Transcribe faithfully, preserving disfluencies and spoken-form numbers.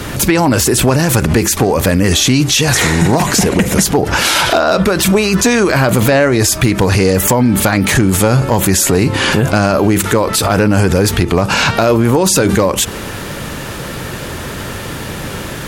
To be honest, it's whatever the big sport event is. She just rocks it with the sport. Uh, but we do have various people here from Vancouver, obviously. Yeah. Uh, we've got, I don't know who those people are. Uh, we've also got